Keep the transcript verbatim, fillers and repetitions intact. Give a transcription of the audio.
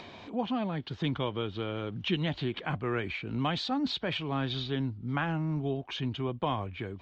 What I like to think of as a genetic aberration, my son specialises in man walks into a bar joke.